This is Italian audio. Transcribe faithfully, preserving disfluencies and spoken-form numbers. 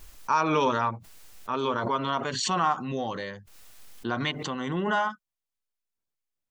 Allora, allora, quando una persona muore, la mettono in una